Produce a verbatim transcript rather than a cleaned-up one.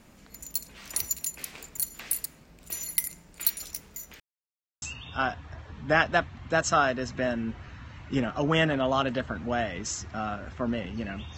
Uh, that that that side has been, you know, a win in a lot of different ways uh, for me, you know.